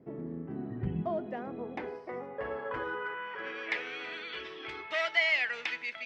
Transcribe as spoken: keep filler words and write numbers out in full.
Oh, damos.